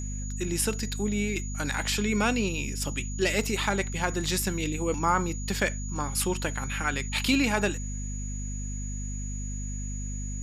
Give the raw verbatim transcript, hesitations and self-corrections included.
اللي صرتي تقولي أنا actually ماني صبي، لقيتي حالك بهذا الجسم يلي هو ما عم يتفق مع صورتك عن حالك. احكي لي هذا